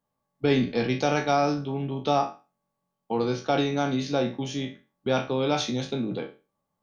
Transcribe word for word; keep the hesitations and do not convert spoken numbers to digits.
Behin herritarrak ahaldunduta, ordezkariengan isla ikusi beharko dela sinesten dute.